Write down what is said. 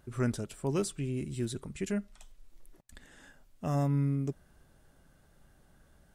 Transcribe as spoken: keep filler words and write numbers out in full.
printed. For this, we use a computer. Um, the